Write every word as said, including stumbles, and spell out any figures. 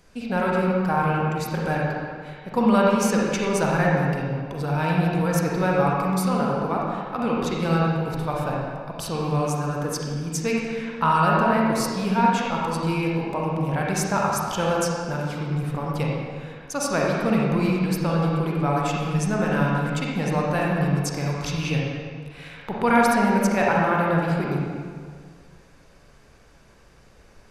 Jich narodil Karl Duesterberg. Jako mladý se učil zahradníkem. Po zahájení druhé světové války musel narukovat a byl přidělen Luftwaffe. Absolvoval zde letecký výcvik a létal jako stíhač a později jako palubní radista a střelec na východní frontě. Za své výkony v bojích dostal několik válečných vyznamenání, včetně Zlatého německého kříže. Po porážce německé armády na východní